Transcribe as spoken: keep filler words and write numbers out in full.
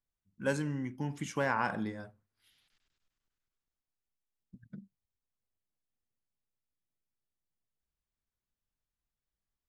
لازم يكون في شوية عقل يعني.